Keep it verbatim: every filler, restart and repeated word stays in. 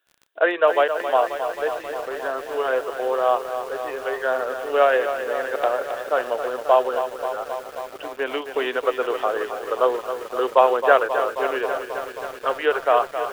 အဲ့ဒီနောက်ပိုင်းမှာလက်ရှိအမေရိကန်အစိုးရရဲ့သဘောထားလက်ရှိအမေရိကန်အစိုးရရဲ့နိုင်ငံကဆိုင်မှာဝင်ပါဝင်သူတွေလူခွေနဲ့ပတ်သက်လို့ဟာတွေဘယ်လိုဘယ်လိုပါဝင်ကြလဲဆိုတာပြောလို့ရတယ်နောက်ပြီးတော့တခါ